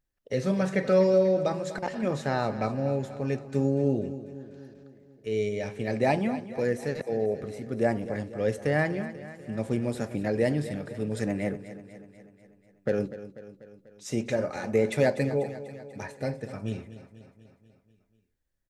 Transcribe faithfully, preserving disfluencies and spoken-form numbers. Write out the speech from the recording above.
Eso más que todo, vamos cada año, o sea, vamos, ponle tú eh, a final de año, puede ser, o principios de año. Por ejemplo, este año no fuimos a final de año, sino que fuimos en enero. Pero sí, claro, ah, de hecho ya tengo bastante familia.